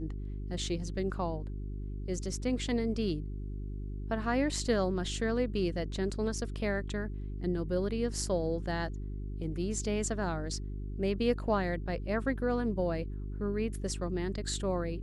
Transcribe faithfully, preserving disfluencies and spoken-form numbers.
as she has been called, is distinction indeed. But higher still must surely be that gentleness of character and nobility of soul that, in these days of ours, may be acquired by every girl and boy who reads this romantic story